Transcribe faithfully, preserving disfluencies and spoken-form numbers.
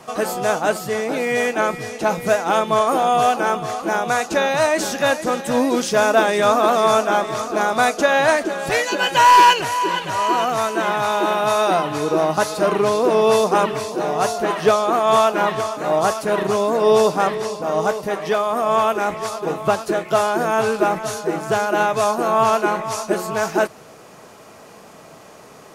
حسن حسینم کهف امانم نمک عشقتون تو شریانم نمک سینه بزن راحت روحم راحت جانم راحت روحم راحت جانم قوت قلبم ای ضربانم حسن